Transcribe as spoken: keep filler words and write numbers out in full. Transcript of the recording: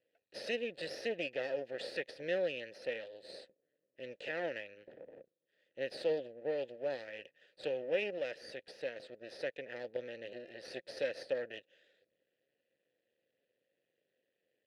City to City got over six million sales and counting, and it sold worldwide, so way less success with his second album, and his success started